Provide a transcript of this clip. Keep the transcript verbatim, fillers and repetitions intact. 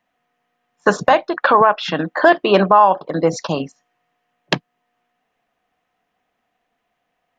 Suspected corruption could be involved in this case.